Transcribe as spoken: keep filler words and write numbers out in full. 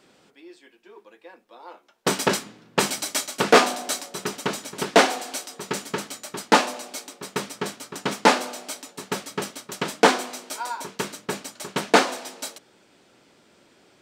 It'd be easier to do, but again, bottom.